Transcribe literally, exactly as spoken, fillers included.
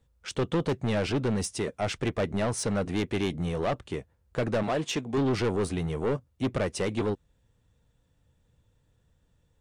что тот от неожиданности аж приподнялся на две передние лапки, когда мальчик был уже возле него и протягивал